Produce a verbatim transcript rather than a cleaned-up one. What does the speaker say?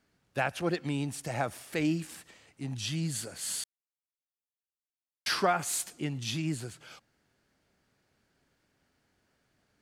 That's what it means to have faith in Jesus. Trust in Jesus.